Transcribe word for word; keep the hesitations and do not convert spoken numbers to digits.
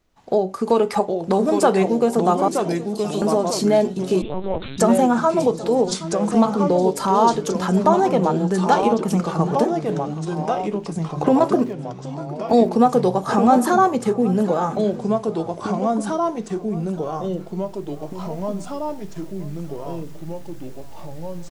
어, 그거를 겪, 어, 너 혼자 그거를 겪, 외국에서 너 혼자 나가서 외국에서 지낸, 이렇게 직장 생활 하는 것도 그만큼 너 자아를 좀 단단하게 그만큼 너 만든다? 이렇게 자아를 좀 생각하거든? 단단하게 만든다? 이렇게 생각하거든? 그만큼, 어, 그만큼 너가 강한 그만큼, 사람이 되고 있는 거야. 어, 그만큼 너가 강한 사람이 되고 있는 거야. 어, 그만큼 너가 강한 사람이 되고 있는 거야. 어, 그만큼 너가 강한